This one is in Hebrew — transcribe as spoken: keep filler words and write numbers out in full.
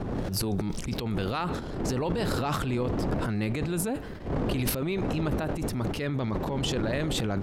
זוג פתאום ברע, זה לא בהכרח להיות הנגד לזה, כי לפעמים אם אתה תתמקם במקום שלהם, של